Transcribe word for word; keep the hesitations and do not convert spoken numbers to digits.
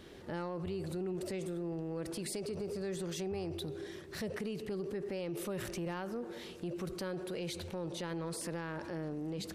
ao abrigo do número três do artigo cento e oitenta e dois do Regimento, requerido pelo P P M, foi retirado e, portanto, este ponto já não será, neste